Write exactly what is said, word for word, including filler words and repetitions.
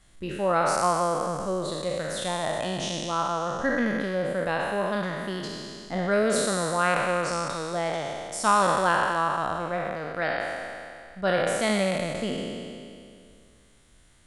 Before us, although composed of different strata of ancient lava, were perpendicular for about four hundred feet and rose from a wide horizontal ledge, solid black lava of irregular breadth, but extending completely.